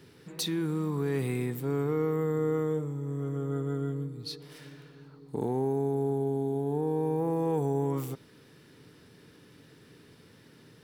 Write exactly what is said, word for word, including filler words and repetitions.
to waivers over.